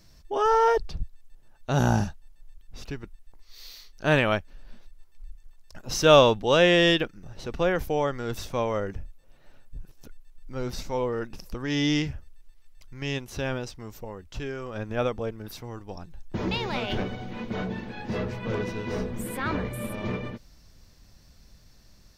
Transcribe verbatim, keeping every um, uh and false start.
What? Uh, stupid. Anyway. So, Blade... So, player four moves forward. Th moves forward three. Me and Samus move forward two. And the other Blade moves forward one. Melee! Okay. So which Blade is this? Samus. Um,